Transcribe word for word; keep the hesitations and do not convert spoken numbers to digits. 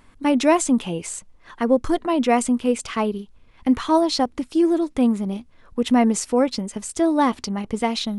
My dressing case. I will put my dressing case tidy, and polish up the few little things in it which my misfortunes have still left in my possession.